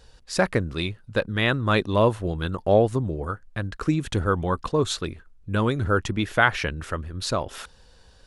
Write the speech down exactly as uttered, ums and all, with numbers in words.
Secondly, that man might love woman all the more, and cleave to her more closely, knowing her to be fashioned from himself.